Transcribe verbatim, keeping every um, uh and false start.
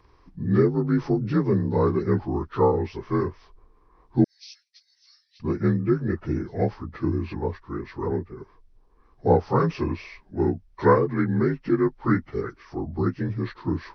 never be forgiven by the Emperor Charles the Fifth, who will seek to avenge the indignity offered to his illustrious relative, while Francis will gladly make it a pretext for breaking his truce